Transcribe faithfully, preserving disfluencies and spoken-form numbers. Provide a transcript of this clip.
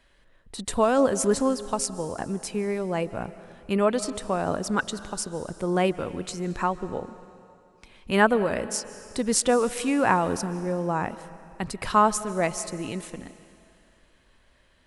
To toil as little as possible at material labor, in order to toil as much as possible at the labor which is impalpable. In other words, to bestow a few hours on real life, and to cast the rest to the infinite.